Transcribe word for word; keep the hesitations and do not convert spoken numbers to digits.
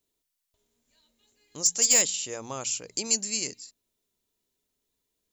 настоящая маша и медведь